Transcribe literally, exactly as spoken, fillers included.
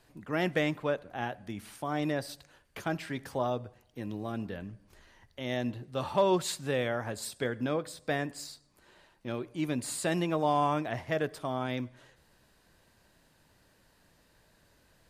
grand banquet at the finest country club in London. And the host there has spared no expense, you know, even sending along ahead of time